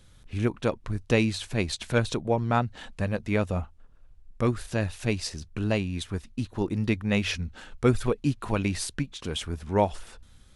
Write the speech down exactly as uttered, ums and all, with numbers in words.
He looked up with dazed face, first at one man, then at the other. Both their faces blazed with equal indignation. Both were equally speechless with wrath.